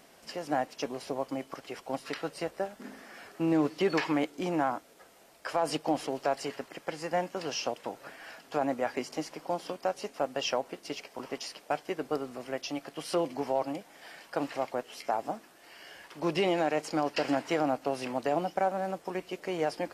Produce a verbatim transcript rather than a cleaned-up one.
Вие знаете, че гласувахме и против Конституцията. Не отидохме и на квази-консултациите при президента, защото това не бяха истински консултации. Това беше опит всички политически партии да бъдат въвлечени като съотговорни към това, което става. Години наред сме алтернатива на този модел на правене на политика и ясно